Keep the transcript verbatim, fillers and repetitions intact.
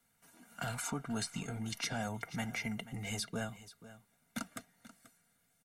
Alfred was the only child mentioned in his will.